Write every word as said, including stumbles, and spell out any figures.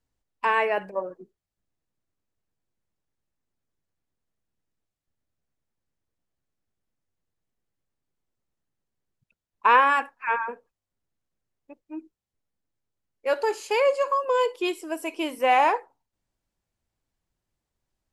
Ai, eu adoro. Ah, eu tô cheia de romã aqui, se você quiser.